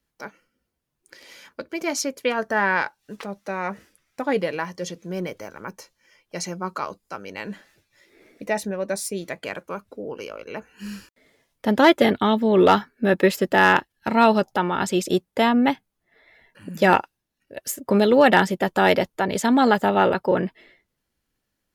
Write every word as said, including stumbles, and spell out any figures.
Mutta miten sitten vielä tämä tota, taidelähtöiset menetelmät ja se vakauttaminen? Mitäs me voitaisiin siitä kertoa kuulijoille? Tämän taiteen avulla me pystytään rauhoittamaan siis itseämme. Ja kun me luodaan sitä taidetta, niin samalla tavalla kuin